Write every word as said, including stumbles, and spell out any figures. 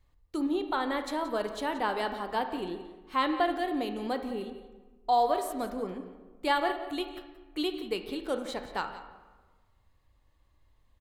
तुम्ही पानाच्या वरच्या डाव्या भागातील हॅमबर्गर मेनूमधील ऑवर्समधून त्यावर क्लिक क्लिक देखील करू शकता.